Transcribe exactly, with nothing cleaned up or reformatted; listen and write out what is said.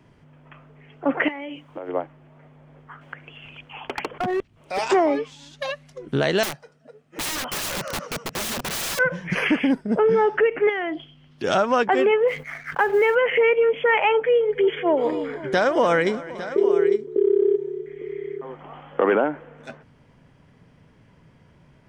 Okay. Love you, bye. Oh, shit. Layla. Oh my goodness. Oh my goodness. I've never, I've never heard him so angry before. Don't worry. Don't worry. Robbie there?